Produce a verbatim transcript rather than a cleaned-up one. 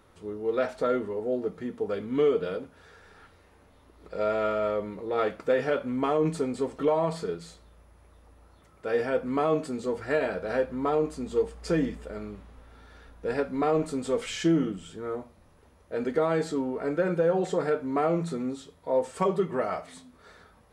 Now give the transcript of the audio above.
we were left over of all the people they murdered. Um, like they had mountains of glasses, they had mountains of hair, they had mountains of teeth, and they had mountains of shoes, you know. And the guys who, and then they also had mountains of photographs